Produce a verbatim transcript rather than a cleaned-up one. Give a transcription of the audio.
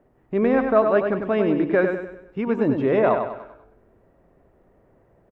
He may have felt like complaining because he was in jail.